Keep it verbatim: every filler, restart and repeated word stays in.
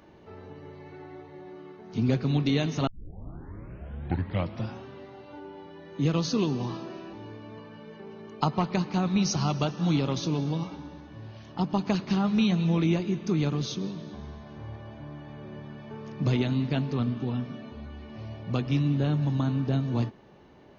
Hingga kemudian salah berkata, "Ya Rasulullah, apakah kami sahabatmu ya Rasulullah? Apakah kami yang mulia itu ya Rasul?" Bayangkan tuan-puan, baginda memandang wajah